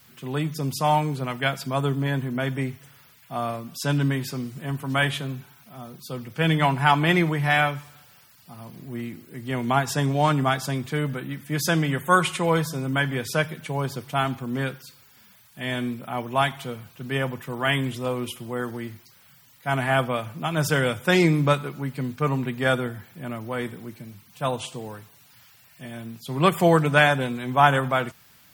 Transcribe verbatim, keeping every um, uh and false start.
to lead some songs, and I've got some other men who may be uh, sending me some information. Uh, so depending on how many we have, uh, we again we might sing one, you might sing two, but if you send me your first choice and then maybe a second choice if time permits, and I would like to, to be able to arrange those to where we kind of have a, not necessarily a theme, but that we can put them together in a way that we can tell a story. And so we look forward to that and invite everybody to